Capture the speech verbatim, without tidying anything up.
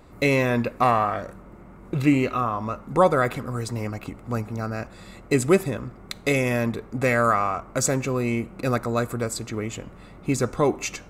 And uh, the um, brother, I can't remember his name, I keep blanking on that, is with him. And they're uh, essentially in like a life or death situation. He's approached